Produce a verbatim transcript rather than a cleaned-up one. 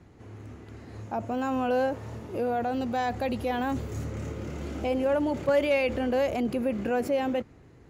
അപ്പോൾ നമ്മൾ ഇവിടെ ഒന്ന് ബാക്ക് അടിക്കണം. എനിക്കിവിടെ മുപ്പത് രൂപ ആയിട്ടുണ്ട്. എനിക്ക് വിഡ്രോ ചെയ്യാൻ പറ്റും.